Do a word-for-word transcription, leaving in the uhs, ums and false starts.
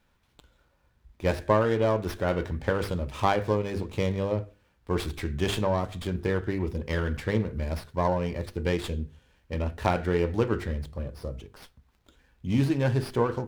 Gaspari et al. Describe a comparison of high-flow nasal cannula versus traditional oxygen therapy with an air entrainment mask following extubation in a cadre of liver transplant subjects. Using a historical